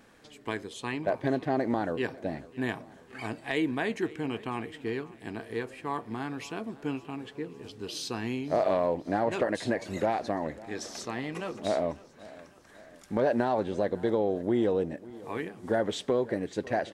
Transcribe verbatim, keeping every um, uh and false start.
Just play the same. That pentatonic minor yeah. thing. Now, an A major pentatonic scale and an F sharp minor seventh pentatonic scale is the same. Uh-oh. Now we're notes. starting to connect some dots, aren't we? It's the same notes. Uh-oh. Well, that knowledge is like a big old wheel, isn't it? Oh, yeah. Grab a spoke and it's attached